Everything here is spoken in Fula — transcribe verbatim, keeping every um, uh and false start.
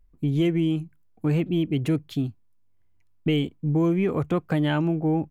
yewi o heɓi ɓe jokki ɓe bo wi o tokka nyamugo